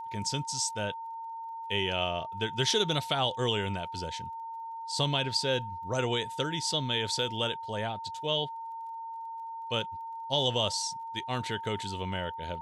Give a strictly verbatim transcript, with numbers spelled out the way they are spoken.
consensus that a uh, there, there should have been a foul earlier in that possession. Some might have said right away at thirty. Some may have said let it play out to twelve. But all of us, the armchair coaches of America, have